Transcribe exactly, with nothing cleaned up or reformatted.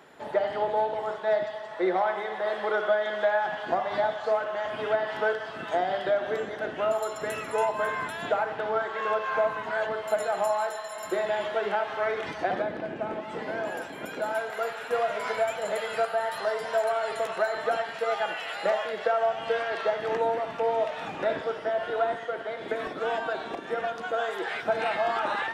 Daniel Lawler was next. Behind him then would have been uh, on the outside Matthew Ashford, and uh, with him as well was Ben Crawford. Starting to work into it, stopping now was Peter Hyde, then Ashley Humphrey, and back to Charles Simmel. So let's do it. He's about to head into the back, leading away from Brad James second. Matthew Fell on third, Daniel Lawler fourth. Next was Matthew Ashford, then Ben Crawford, Dylan C, Peter Hyde.